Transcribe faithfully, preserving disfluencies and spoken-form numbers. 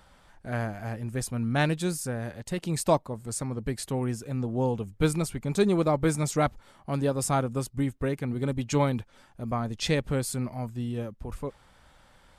uh, uh, investment managers, uh, taking stock of uh, some of the big stories in the world of business. We continue with our business wrap on the other side of this brief break, and we're going to be joined uh, by the chairperson of the uh, portfolio.